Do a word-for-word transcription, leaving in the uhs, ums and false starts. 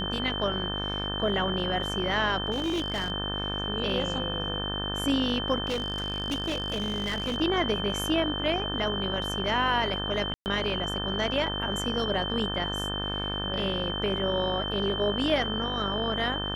Argentina con, con la universidad pública. Sí, eh, eso. Sí, porque, viste, en Argentina desde siempre la universidad, la escuela primaria y la secundaria han sido gratuitas. Eh, pero el gobierno ahora